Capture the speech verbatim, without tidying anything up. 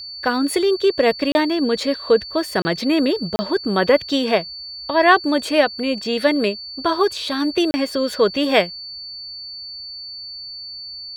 Counselling की प्रक्रिया ने मुझे खुद को समझने में बहुत मदद की है और अब मुझे अपने जीवन में बहुत शांति महसूस होती है।